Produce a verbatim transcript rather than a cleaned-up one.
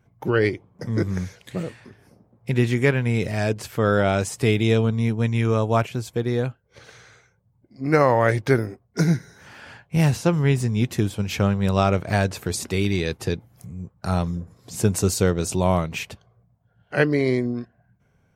great. Mm-hmm. But, and did you get any ads for uh, Stadia when you when you uh, watched this video? No, I didn't. Yeah, some reason YouTube's been showing me a lot of ads for Stadia to um, since the service launched. I mean,